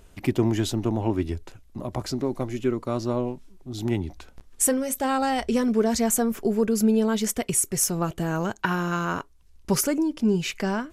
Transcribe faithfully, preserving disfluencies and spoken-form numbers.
díky tomu, že jsem to mohl vidět. No a pak jsem to okamžitě dokázal změnit. Se mnou je stále Jan Budař, já jsem v úvodu zmínila, že jste i spisovatel a poslední knížka